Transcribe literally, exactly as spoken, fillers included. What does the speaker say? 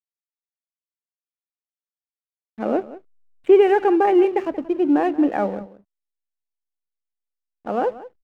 خلاص. شيل الرقم بقى اللي انت حطيتيه في دماغك من الاول. خلاص.